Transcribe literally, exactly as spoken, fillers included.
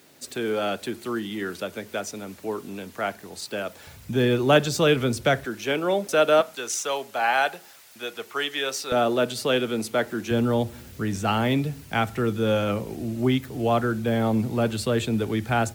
to uh, to three years. I think that's an important and practical step. The legislative inspector general setup is so bad that the previous uh, legislative inspector general resigned after the weak, watered-down legislation that we passed.